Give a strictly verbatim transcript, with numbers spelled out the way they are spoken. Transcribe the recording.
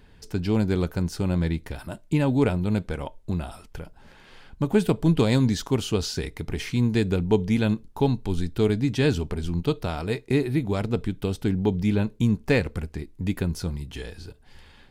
stagione della canzone americana, inaugurandone però un'altra. Ma questo appunto è un discorso a sé che prescinde dal Bob Dylan compositore di jazz o presunto tale e riguarda piuttosto il Bob Dylan interprete di canzoni jazz.